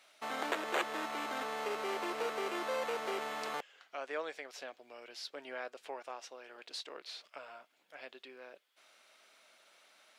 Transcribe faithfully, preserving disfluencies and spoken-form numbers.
Uh, the only thing with sample mode is when you add the fourth oscillator, it distorts. Uh, I had to do that.